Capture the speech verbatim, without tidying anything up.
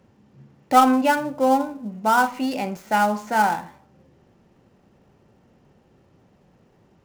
Tom Yam Goong Barfi and Salsa